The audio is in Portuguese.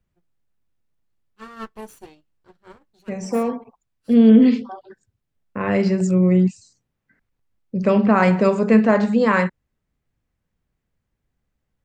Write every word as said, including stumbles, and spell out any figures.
Ah, pensei. Aham, já pensei. Pensou? Hum. Ai, Jesus. Então tá, então eu vou tentar adivinhar.